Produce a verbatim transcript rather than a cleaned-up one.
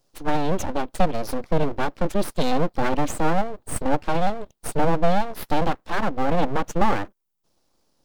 range of activities including backcountry skiing, glider sailing, snow kiting, snowmobiling, stand-up paddleboarding, and much more.